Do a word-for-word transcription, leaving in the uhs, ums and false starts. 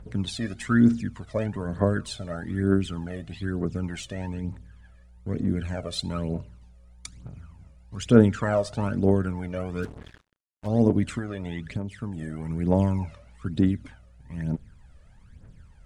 and to see the truth you proclaim to our hearts, and our ears are made to hear with understanding what you would have us know. We're studying trials tonight, Lord, and we know that all that we truly need comes from you, and we long for deep and